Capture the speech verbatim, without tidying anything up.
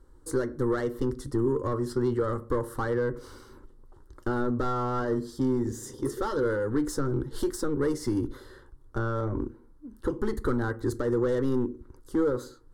It's like the right thing to do. Obviously, you're a pro fighter. Uh, but his his father, Rickson, Rickson Gracie, um, complete con artist, by the way. I mean, he was